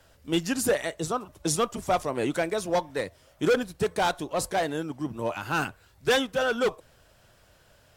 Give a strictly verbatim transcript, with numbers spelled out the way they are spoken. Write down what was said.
It's not, it's not too far from here. You can just walk there. You don't need to take car to Oscar and then the group. No, uh-huh. Then you tell her, look,